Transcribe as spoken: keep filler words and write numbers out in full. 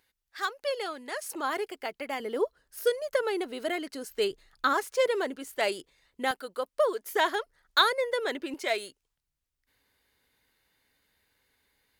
హంపీలో ఉన్న స్మారక కట్టడాలలో సున్నితమైన వివరాలు చూస్తే ఆశ్చర్యమనిపిస్తాయి, నాకు గొప్ప ఉత్సాహం, ఆనందం అనిపించాయి.